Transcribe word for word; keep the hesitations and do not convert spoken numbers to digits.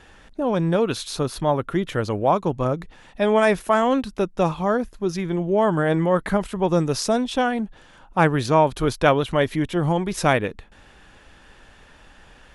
No one noticed so small a creature as a wogglebug, and when I found that the hearth was even warmer and more comfortable than the sunshine, I resolved to establish my future home beside it.